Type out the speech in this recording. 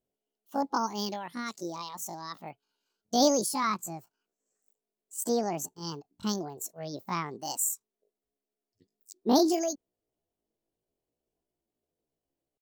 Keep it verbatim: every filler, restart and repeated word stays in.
football and or hockey, I also offer daily shots of Steelers and Penguins, where you found this. Major League